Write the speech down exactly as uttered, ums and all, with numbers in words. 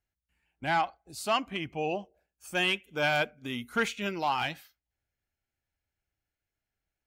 Now, some people think that the Christian life